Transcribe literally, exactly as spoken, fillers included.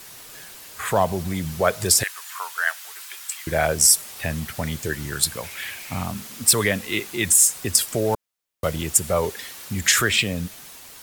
probably what this type of program would have been viewed as ten, twenty, thirty years ago. Um, so again, it, it's it's for everybody. It's about nutrition,